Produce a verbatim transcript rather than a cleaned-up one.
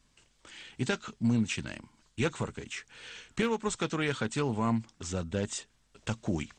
Итак, мы начинаем. Яков Аркадьевич, первый вопрос, который я хотел вам задать, такой.